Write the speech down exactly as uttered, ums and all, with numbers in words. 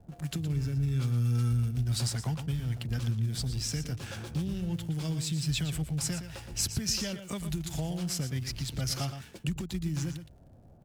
plutôt dans les années euh, mille neuf cent cinquante, mais euh, qui date de mille neuf cent dix-sept. On retrouvera aussi une session info concert spéciale Off de Trance avec ce qui se passera du côté des